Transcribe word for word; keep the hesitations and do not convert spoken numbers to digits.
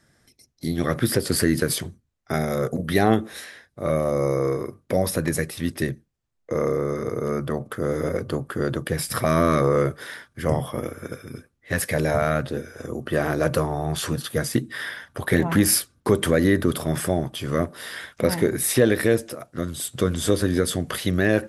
Il n'y aura plus cette socialisation. Euh, ou bien euh, pense à des activités. Euh, donc, euh, donc, euh, donc extra, euh, genre euh, escalade, euh, ou bien la danse, ou des trucs ainsi, pour qu'elle Ouais, puisse côtoyer d'autres enfants, tu vois. Parce ouais, que si elle reste dans une, dans une socialisation primaire,